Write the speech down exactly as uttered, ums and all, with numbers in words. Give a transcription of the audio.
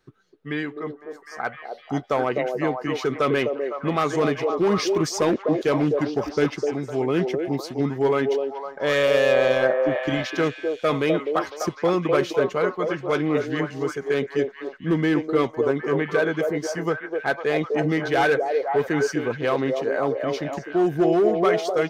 meio campista, sabe? Então, a gente vê o Christian também numa zona de construção, o que é muito importante para um volante, para um segundo volante. É, o Christian também participando bastante. Olha quantas bolinhas verdes você tem aqui no meio campo, da intermediária defensiva até a intermediária ofensiva. Realmente é um Christian que povoou bastante